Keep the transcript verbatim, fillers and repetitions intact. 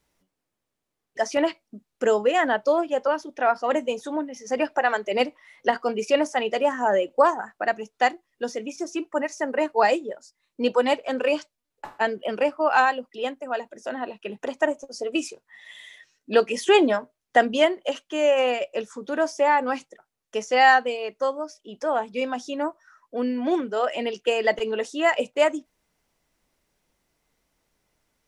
provean a todos y a todas sus trabajadores de insumos necesarios para mantener las condiciones sanitarias adecuadas, para prestar los servicios sin ponerse en riesgo a ellos, ni poner en riesgo, en riesgo a los clientes o a las personas a las que les prestan estos servicios. Lo que sueño también es que el futuro sea nuestro, que sea de todos y todas. Yo imagino un mundo en el que la tecnología esté a disposición